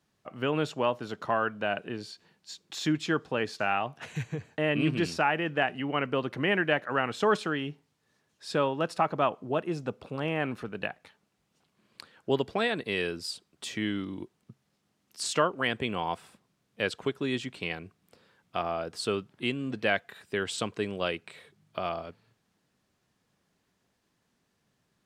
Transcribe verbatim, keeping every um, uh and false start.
Villainous Wealth is a card that is suits your play style, and mm-hmm. you've decided that you want to build a commander deck around a sorcery. So let's talk about what is the plan for the deck. Well, the plan is to start ramping off as quickly as you can. Uh, so in the deck, there's something like uh,